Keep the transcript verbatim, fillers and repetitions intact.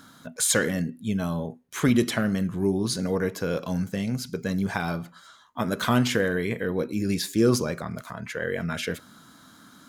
certain, you know, predetermined rules in order to own things. But then you have, on the contrary, or what at least feels like on the contrary, I'm not sure if